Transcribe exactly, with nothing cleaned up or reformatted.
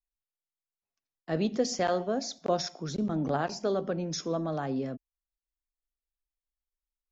Habita selves, boscos i manglars de la península Malaia.